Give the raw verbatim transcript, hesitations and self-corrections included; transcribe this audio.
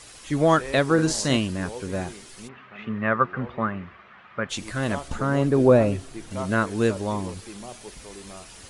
She weren't ever the same after that. She never complained, but she kind of pined away and did not live long.